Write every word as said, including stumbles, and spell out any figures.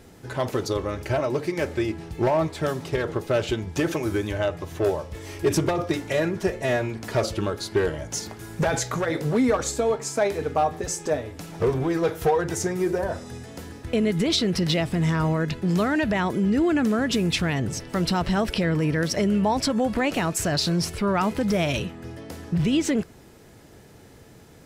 comfort zone and kind of looking at the long-term care profession differently than you have before. It's about the end-to-end customer experience. That's great. We are so excited about this day. We look forward to seeing you there. In addition to Jeff and Howard, learn about new and emerging trends from top healthcare leaders in multiple breakout sessions throughout the day. These include